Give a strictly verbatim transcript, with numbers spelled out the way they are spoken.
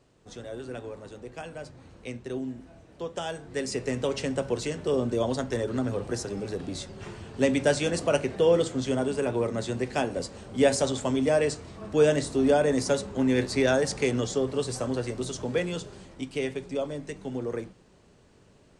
Funcionarios de la Gobernación de Caldas, entre un total del setenta a ochenta por ciento, donde vamos a tener una mejor prestación del servicio. La invitación es para que todos los funcionarios de la Gobernación de Caldas y hasta sus familiares puedan estudiar en estas universidades que nosotros estamos haciendo estos convenios y que efectivamente, como lo reitero,